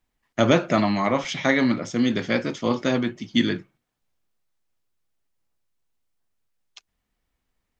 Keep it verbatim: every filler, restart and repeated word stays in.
أبت أنا معرفش حاجة من الأسامي اللي فاتت، فقلت أهبط التكيلة دي.